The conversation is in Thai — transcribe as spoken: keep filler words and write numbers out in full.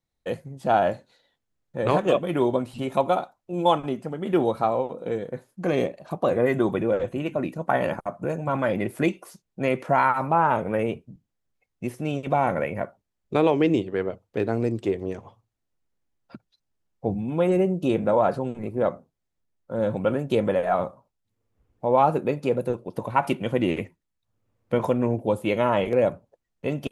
เออใช่เออถ้าเกิดเนาะแล้วไม่ดูบางทีเขาก็งอนอีกทำไมไม่ดูกับเขาเออก็เลยเขาเปิดก็ได้ดูไปด้วยที่ที่เกาหลีเข้าไปนะครับเรื่องมาใหม่ Netflix ในพรามบ้างในดิสนีย์บ้างอะไรอย่างเงี้ยครับแล้วเราไม่หนีไปแบบไปนั่งเล่นเกมเนี่ยหรอผมไม่ได้เล่นเกมแล้วอ่ะช่วงนี้คือแบบเออผมเลิกเล่นเกมไปแล้วเพราะว่ารู้สึกเล่นเกมแล้วสุขภาพจิตไม่ค่อยดีเป็นคนหัวเสียง่ายก็เลยแบบเล่นเก